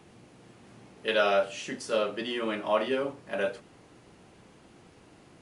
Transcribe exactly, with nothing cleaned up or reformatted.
It uh, shoots uh, video and audio at a